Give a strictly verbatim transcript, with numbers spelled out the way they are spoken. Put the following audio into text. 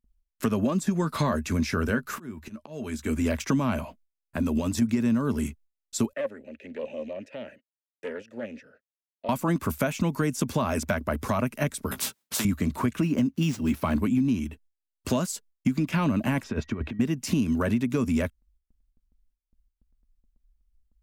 For the ones who work hard to ensure their crew can always go the extra mile, and the ones who get in early so everyone can go home on time, there's Grainger, offering professional-grade supplies backed by product experts so you can quickly and easily find what you need. Plus, you can count on access to a committed team ready to go the extra